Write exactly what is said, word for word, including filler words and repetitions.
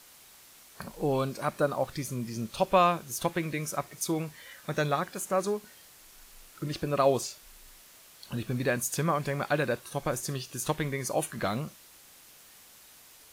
Und habe dann auch diesen, diesen Topper, das Topping-Dings abgezogen. Und dann lag das da so. Und ich bin raus. Und ich bin wieder ins Zimmer und denke mir, Alter, der Topper ist ziemlich, das Topping-Ding ist aufgegangen.